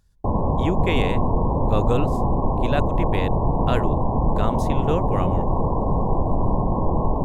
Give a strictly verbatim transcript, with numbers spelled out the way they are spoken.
ইউকেয়ে goggles, কিলাকুটি pad আৰু গাম শ্বীল্ডৰ পৰামৰ্শ